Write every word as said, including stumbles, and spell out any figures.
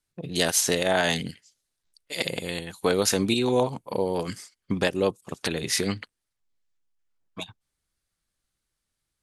ya sea en eh, juegos en vivo o verlo por televisión.